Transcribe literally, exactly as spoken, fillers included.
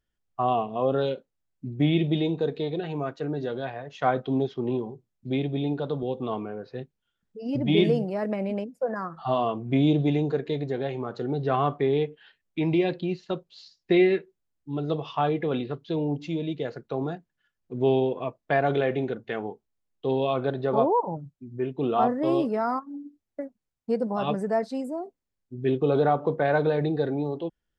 हाँ, और बीर बिलिंग करके एक ना हिमाचल में जगह है, शायद तुमने सुनी हो। बीर बिलिंग का तो बहुत नाम है वैसे। वीर बीर बिलिंग यार मैंने नहीं सुना। हाँ, बीर बिलिंग करके एक जगह है हिमाचल में, जहाँ पे इंडिया की सबसे मतलब हाइट वाली, सबसे ऊंची वाली कह सकता हूँ मैं, वो पैराग्लाइडिंग करते हैं वो। तो अगर जब आप, ओ, बिल्कुल आप अरे यार, ये तो बहुत आप मजेदार चीज है। बिल्कुल, अगर आपको पैराग्लाइडिंग करनी हो तो